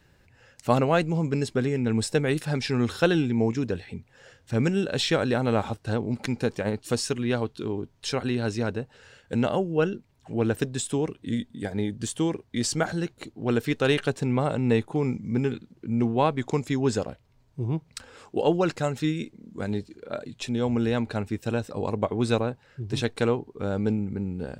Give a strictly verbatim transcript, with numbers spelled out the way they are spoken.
فأنا وايد مهم بالنسبة لي أن المستمع يفهم شنو الخلل اللي موجودة الحين. فمن الأشياء اللي أنا لاحظتها وممكن يعني تفسر لي إياها وتشرح لي إياها زيادة، أن أول ولا في الدستور يعني الدستور يسمح لك ولا في طريقة ما أنه يكون من النواب يكون في وزراء. وأول كان في يعني كان يوم من الأيام كان في ثلاث أو أربع وزراء تشكلوا من من